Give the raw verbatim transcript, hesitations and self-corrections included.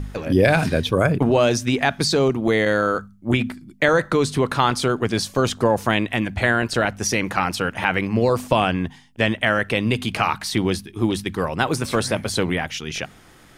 Yeah, that's right. Was the episode where we Eric goes to a concert with his first girlfriend, and the parents are at the same concert having more fun than Eric and Nikki Cox, who was who was the girl. And that was the that's first right. episode we actually shot.